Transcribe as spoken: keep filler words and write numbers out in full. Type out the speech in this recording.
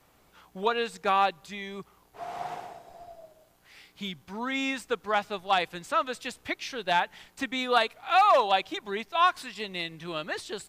What does God do? He breathes the breath of life. And some of us just picture that to be like, oh, like he breathed oxygen into him. It's just